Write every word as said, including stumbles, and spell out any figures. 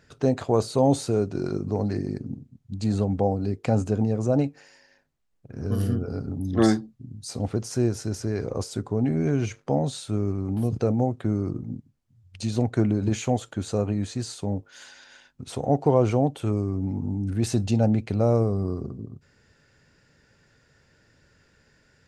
certaine croissance euh, de- dans les, disons, bon, les quinze dernières années. Mhm. Euh, Ouais. c'est- en fait, c'est c'est- c'est assez connu. Et je pense euh, notamment que, disons que le- les chances que ça réussisse sont, sont encourageantes, euh, vu cette dynamique-là. euh,